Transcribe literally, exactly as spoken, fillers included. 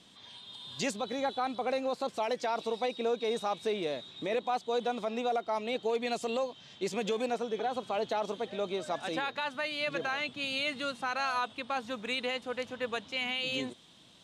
जिस बकरी का कान पकड़ेंगे वो सब साढ़े चार सौ रुपये किलो के हिसाब से ही है। मेरे पास कोई दंड फंदी वाला काम नहीं है। कोई भी नस्ल लो, इसमें जो भी नस्ल दिख रहा है सब साढ़े चार सौ रुपये किलो के हिसाब से। अच्छा आकाश भाई, ये बताएं कि ये जो सारा आपके पास जो ब्रीड है, छोटे छोटे बच्चे हैं, इन